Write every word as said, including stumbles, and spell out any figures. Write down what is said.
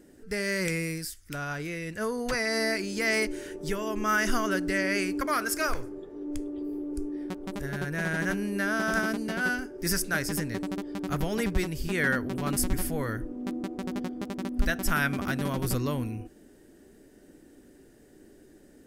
Days flying away, yeah. You're my holiday. Come on, let's go. Na, na, na, na, na. This is nice, isn't it? I've only been here once before. But that time I know I was alone.